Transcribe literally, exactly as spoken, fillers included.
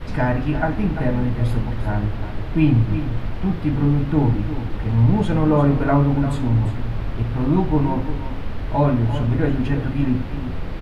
scarichi all'interno di questo portale. Quindi tutti i produttori che non usano l'olio per l'autoconsumo e producono olio superiore a duecento chili